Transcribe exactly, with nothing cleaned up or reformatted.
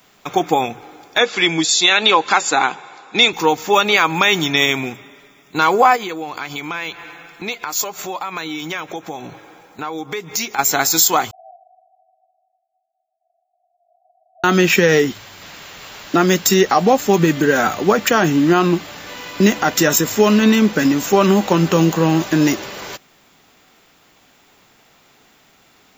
Akopon efiri musua ne okasa ne nkrofo ne aman nyinaa mu na waye won aheman ne asofo ama ye Nyankopon na obedi asase so ahe na mehwei na meti abofo bebra watwa ahenwa no ne atiasefo no ne mpanifo no kontonkron ne